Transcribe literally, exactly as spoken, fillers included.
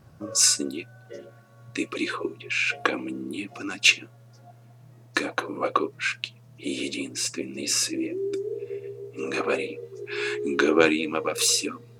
Во сне ты приходишь ко мне по ночам, как в окошке единственный свет. Говорим, говорим обо всем,